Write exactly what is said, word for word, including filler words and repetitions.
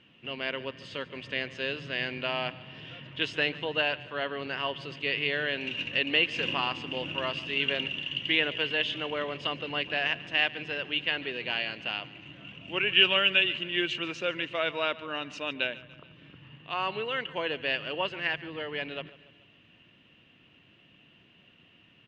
no matter what the circumstance is, and uh, just thankful that for everyone that helps us get here and, and makes it possible for us to even be in a position to where when something like that happens that we can be the guy on top. What did you learn that you can use for the seventy-five lapper on Sunday? Um, we learned quite a bit. I wasn't happy with where we ended up